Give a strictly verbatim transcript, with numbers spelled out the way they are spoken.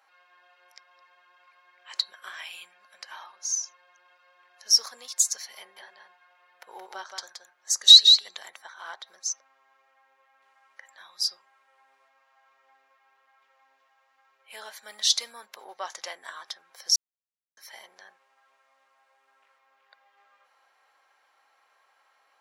Atme ein und aus. Versuche nichts zu verändern. Beobachte, was geschieht, wenn du einfach atmest. Genauso. Höre auf meine Stimme und beobachte deinen Atem. Versuche nichts zu verändern.